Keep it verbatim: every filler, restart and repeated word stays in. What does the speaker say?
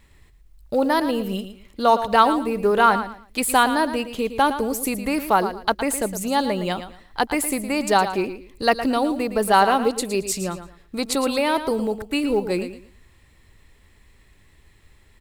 ਉਨ੍ਹਾਂ ਨੇ ਵੀ ਲੌਕਡਾਊਨ ਦੇ ਦੌਰਾਨ ਕਿਸਾਨਾਂ ਦੇ ਖੇਤਾਂ ਤੋਂ ਸਿੱਧੇ ਫਲ ਅਤੇ ਸਬਜ਼ੀਆਂ ਲਈਆਂ ਅਤੇ ਸਿੱਧੇ ਜਾ ਕੇ ਲਖਨਊ ਦੇ ਬਾਜ਼ਾਰਾਂ ਵਿੱਚ ਵੇਚੀਆਂ, ਵਿਚੌਲਿਆਂ ਤੋਂ ਮੁਕਤੀ ਹੋ ਗਈ।